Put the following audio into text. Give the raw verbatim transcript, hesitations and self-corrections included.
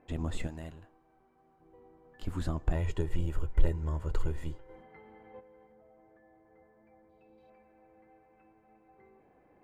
émotionnel qui vous empêche de vivre pleinement votre vie.